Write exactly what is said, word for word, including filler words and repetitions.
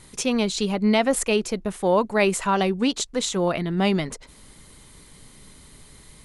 As she had never skated before, Grace Harlow reached the shore in a moment.